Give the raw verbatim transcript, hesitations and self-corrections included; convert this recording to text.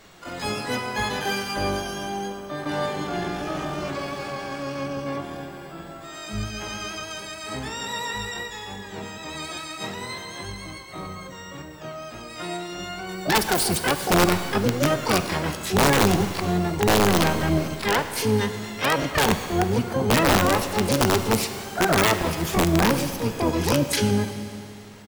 Questa situazione a biblioteca latinoamericana denominada América Latina habita o público uma mostra de livros com obras de famosos escritores argentinos